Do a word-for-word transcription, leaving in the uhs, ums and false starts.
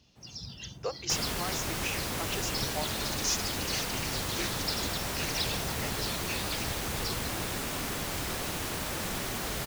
Don't be surprised if she touches upon this issue.